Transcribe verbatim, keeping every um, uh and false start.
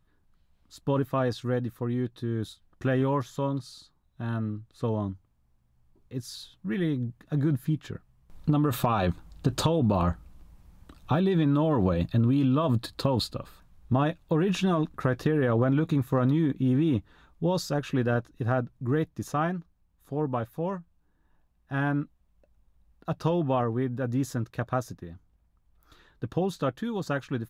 Spotify is ready for you to play your songs and so on. It's really a good feature. Number five, the tow bar. I live in Norway and we love to tow stuff. My original criteria when looking for a new E V was actually that it had great design, four by four, and a tow bar with a decent capacity. The Polestar two was actually the